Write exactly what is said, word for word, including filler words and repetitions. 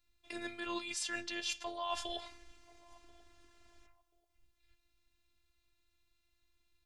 in the Middle Eastern dish falafel.